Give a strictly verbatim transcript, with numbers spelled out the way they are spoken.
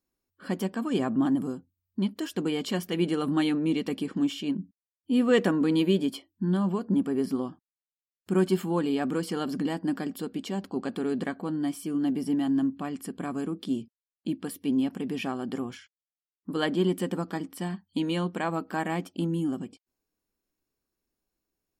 Хотя кого я обманываю? Не то чтобы я часто видела в моем мире таких мужчин. И в этом бы не видеть, но вот не повезло. Против воли я бросила взгляд на кольцо-печатку, которую дракон носил на безымянном пальце правой руки, и по спине пробежала дрожь. Владелец этого кольца имел право карать и миловать.